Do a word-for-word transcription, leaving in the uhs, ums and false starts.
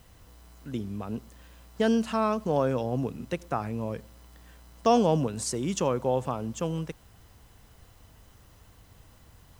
憐憫，因他愛我們的大愛。當我們死在過犯中的